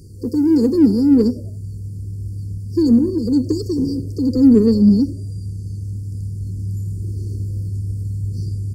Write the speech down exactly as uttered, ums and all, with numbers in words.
Tụi con có nghĩ tới mẹ không vậy? Hay là muốn mẹ đi tiếp cho con dựa lòng hả?